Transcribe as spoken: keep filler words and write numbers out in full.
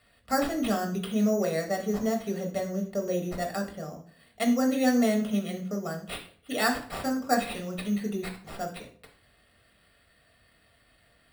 Parson John became aware that his nephew had been with the ladies at Uphill, and when the young man came in for lunch, he asked some question which introduced the subject.